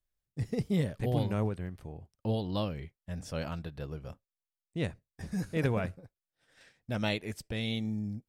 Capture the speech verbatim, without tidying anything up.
yeah. People or, know what they're in for. Or low, and so under-deliver. Yeah. Either way. No, mate, it's been